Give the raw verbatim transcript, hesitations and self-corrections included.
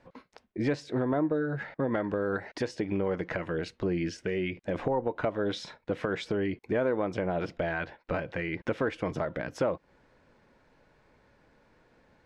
Just remember, remember, just ignore the covers, please. They have horrible covers, the first three. The other ones are not as bad, but they the first ones are bad. So